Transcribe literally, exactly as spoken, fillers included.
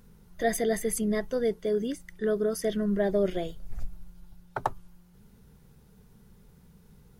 Tras el asesinato de Teudis, logró ser nombrado rey.